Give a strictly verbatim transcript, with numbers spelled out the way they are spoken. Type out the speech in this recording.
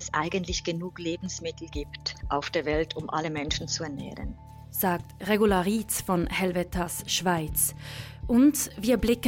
es eigentlich genug Lebensmittel gibt auf der Welt, um alle Menschen zu ernähren. Sagt Regula Rietz von Helvetas Schweiz. Und wir blicken